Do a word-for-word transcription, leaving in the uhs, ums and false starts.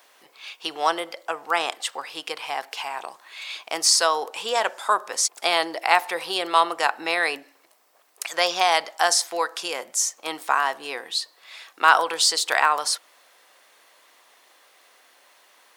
He wanted a ranch where he could have cattle. And so he had a purpose. And after he and Mama got married, they had us four kids in five years. My older sister, Alice,